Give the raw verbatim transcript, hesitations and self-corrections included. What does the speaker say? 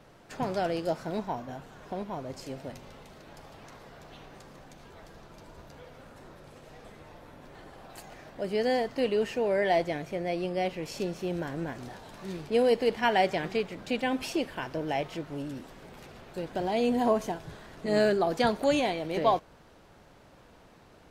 创造了一个很好的、很好的机会。我觉得对刘诗雯来讲，现在应该是信心满满的，嗯，因为对她来讲，这这张 P 卡都来之不易。对，本来应该我想，呃，嗯、老将郭燕也没报。